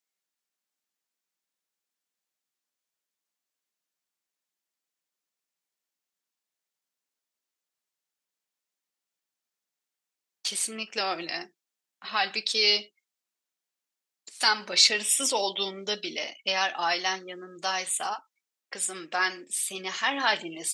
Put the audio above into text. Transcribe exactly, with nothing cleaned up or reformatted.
Kesinlikle öyle. Hâlbuki sen başarısız olduğunda bile eğer ailen yanındaysa, "Kızım, ben seni her hâlinle